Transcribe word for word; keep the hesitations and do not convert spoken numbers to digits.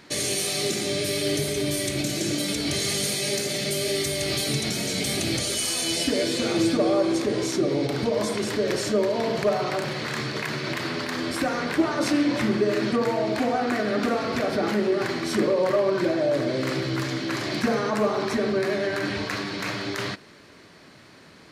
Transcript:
Stessa storia, stesso posto, stesso bar. Sta quasi chiudendo, poi me ne andrò a casa mia, solo lei davanti a me.